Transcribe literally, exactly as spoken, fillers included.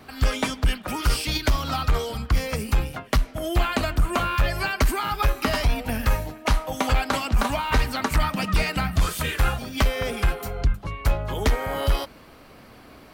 I know you've been pushing all alone, yeah. Why not rise and try again? Why not rise and try again? I push it up, yeah. Oh.